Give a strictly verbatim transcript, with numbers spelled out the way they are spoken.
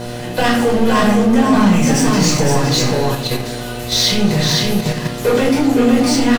Para acumular ainda mais essa discórdia. Chega, chega. Eu pretendo, eu pretendo